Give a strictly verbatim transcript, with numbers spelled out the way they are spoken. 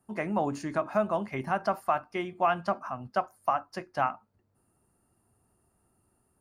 警務處及香港其他執法機關執行執法職責